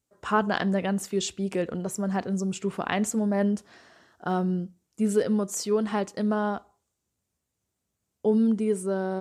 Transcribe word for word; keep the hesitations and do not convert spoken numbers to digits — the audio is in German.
Partner einem da ganz viel spiegelt und dass man halt in so einem Stufe eins Moment ähm, diese Emotion halt immer um diese